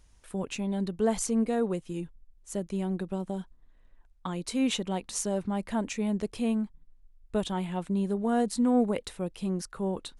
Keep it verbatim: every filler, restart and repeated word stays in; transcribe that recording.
"Fortune and a blessing go with you," said the younger brother. "I too should like to serve my country and the king, but I have neither words nor wit for a king's court."